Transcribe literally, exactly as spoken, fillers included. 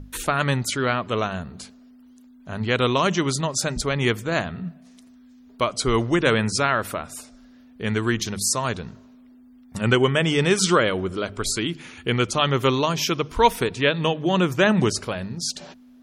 famine throughout the land. And yet Elijah was not sent to any of them, but to a widow in Zarephath in the region of Sidon. And there were many in Israel with leprosy in the time of Elisha the prophet, yet not one of them was cleansed,